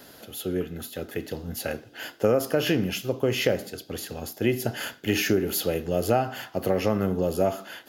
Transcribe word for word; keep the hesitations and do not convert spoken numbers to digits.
— с уверенностью ответил инсайдер. «Тогда скажи мне, что такое счастье?» — спросила австрийца, прищурив свои глаза, отраженные в глазах